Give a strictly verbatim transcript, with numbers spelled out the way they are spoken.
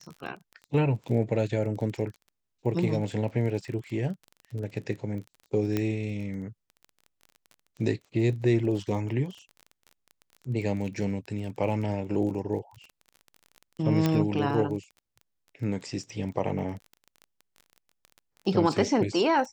eso, claro. Claro, como para llevar un control. Porque Ujú, digamos en la primera cirugía, en la que te comentó de, de que de los ganglios, digamos, yo no tenía para nada glóbulos rojos. O sea, mis mm, glóbulos claro. rojos no existían para nada. ¿Y cómo te Entonces, pues, sentías?